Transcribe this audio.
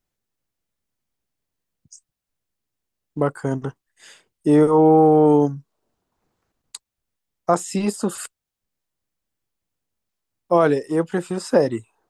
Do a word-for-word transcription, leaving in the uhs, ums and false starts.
Bacana. Eu assisto, olha, eu prefiro série.